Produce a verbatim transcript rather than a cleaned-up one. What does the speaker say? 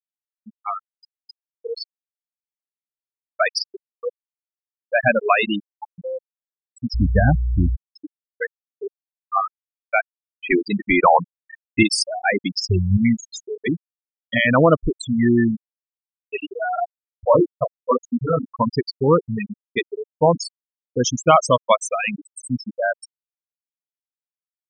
basically, they had a lady, Tiffany Gaff, who that she was interviewed on this uh, A B C News story, and I want to put to you the uh, quote, quote from her, the context for it, and then get the response. So she starts off by saying, Tiffany Gaff,